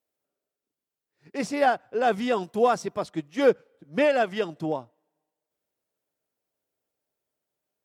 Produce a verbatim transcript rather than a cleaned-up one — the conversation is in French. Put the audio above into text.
Et c'est la, la vie en toi, c'est parce que Dieu met la vie en toi.